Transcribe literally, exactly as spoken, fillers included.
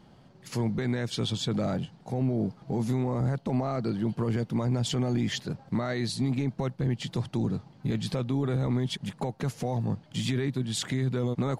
que foram benéficos à sociedade, como houve uma retomada de um projeto mais nacionalista, mas ninguém pode permitir tortura. E a ditadura, realmente, de qualquer forma, de direita ou de esquerda, ela não é